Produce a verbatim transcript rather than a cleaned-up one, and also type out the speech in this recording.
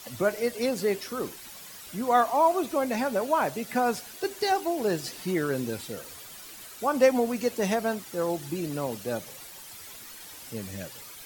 but it is a truth. You are always going to have that. Why? Because the devil is here in this earth. One day when we get to heaven, there will be no devil in heaven.